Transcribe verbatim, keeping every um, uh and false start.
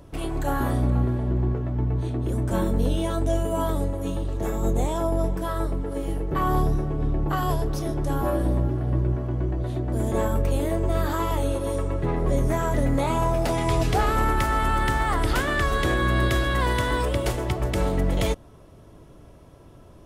You got me on the run, we know that will come. We're out, up till dawn. But how can I hide it without an alibi?